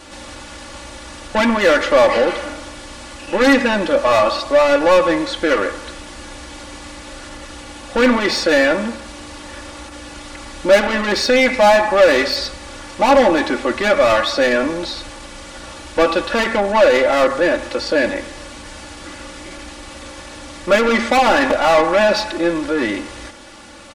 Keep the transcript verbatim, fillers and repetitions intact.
When we are troubled, breathe into us thy loving Spirit. When we sin, may we receive thy grace not only to forgive our sins, but to take away our bent to sinning. May we find our rest in thee,